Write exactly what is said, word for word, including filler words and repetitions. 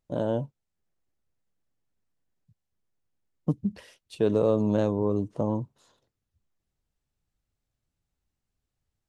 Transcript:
हाँ। चलो अब मैं बोलता हूँ।